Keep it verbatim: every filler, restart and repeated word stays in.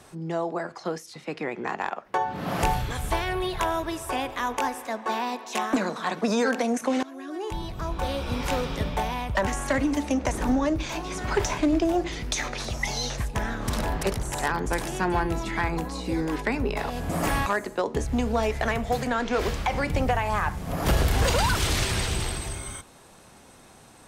nowhere close to figuring that out. My family always said I was the bad child. There are a lot of weird things going on around me. I'm starting to think that someone is pretending to be me. It sounds like someone's trying to frame you. It's hard to build this new life, and I'm holding on to it with everything that I have.